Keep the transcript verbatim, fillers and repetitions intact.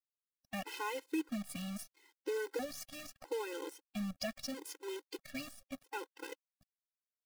At high frequencies, the Rogowski's coil's inductance will decrease its output.